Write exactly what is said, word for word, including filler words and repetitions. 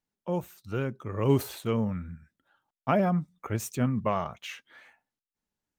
of the Growth Zone. I am Christian Bartsch.